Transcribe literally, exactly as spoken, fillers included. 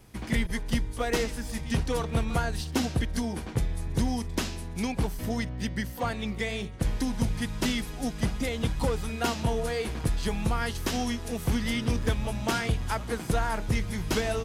Incrível que pareça, se te torna mais estúpido. Dude, nunca fui de bifar ninguém. Tudo que tive, o que tenho, coisa na mão. Jamais fui um filhinho da mamãe, apesar de viver